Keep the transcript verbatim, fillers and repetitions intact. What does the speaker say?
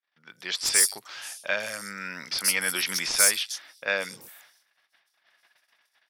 deste século, um, se não me engano, em dois mil e seis. Um,